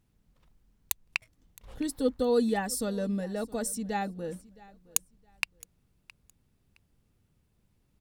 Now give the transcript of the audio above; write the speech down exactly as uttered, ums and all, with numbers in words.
Kristotɔwo yia sɔleme le kɔsiɖa gbe.